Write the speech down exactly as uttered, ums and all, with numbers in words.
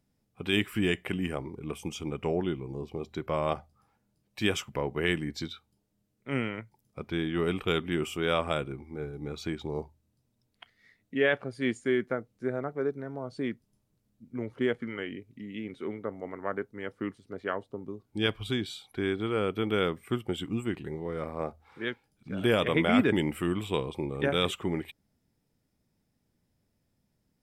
Og det er ikke, fordi jeg ikke kan lide ham, eller synes, han er dårlig eller noget som helst. Det er bare, de er sgu bare ubehagelige tit. Mm. Og det, jo ældre jeg bliver, jo sværere har jeg det med, med at se sådan noget. Ja, præcis. Det, der, det havde nok været lidt nemmere at se nogle flere film i, i ens ungdom, hvor man var lidt mere følelsesmæssigt afstumpet. Ja, præcis. Det er det der, den der følelsesmæssige udvikling, hvor jeg har jeg, jeg, lært jeg at mærke mine følelser og sådan, og ja. Deres kommunikation.